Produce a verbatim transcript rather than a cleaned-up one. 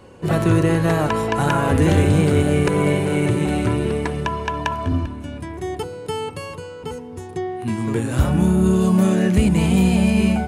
මధుරල ආදරේ නුඹ හමුවම දිනේ